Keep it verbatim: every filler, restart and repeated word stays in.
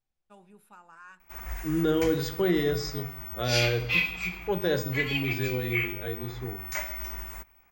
Já ouviu falar? Não, eu desconheço. Ah, o que, que que acontece dentro do museu aí, aí no sul?